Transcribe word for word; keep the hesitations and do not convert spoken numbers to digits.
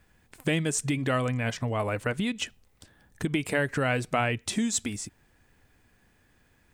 Famous Ding Darling National Wildlife Refuge could be characterized by two species.